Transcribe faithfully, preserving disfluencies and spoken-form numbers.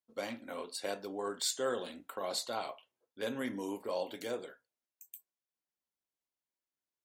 banknotes had the word sterling crossed out, then removed altogether.